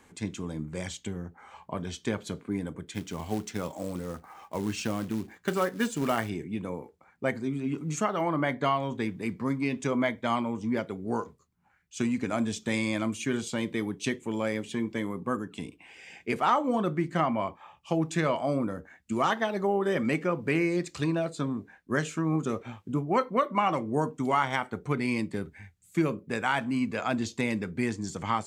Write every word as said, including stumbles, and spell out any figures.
potential investor, or the steps of being a potential hotel owner, or Rushion do? Because like this is what I hear, you know, like you, you try to own a McDonald's, they they bring you into a McDonald's, you have to work so you can understand. I'm sure the same thing with Chick-fil-A, the same thing with Burger King. If I want to become a hotel owner, do I got to go over there and make up beds, clean out some restrooms, or do, what what amount of work do I have to put in to feel that I need to understand the business of hospitality?